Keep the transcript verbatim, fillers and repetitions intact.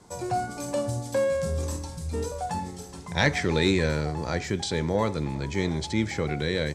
Actually, uh, I should say more than the Jane and Steve show today. I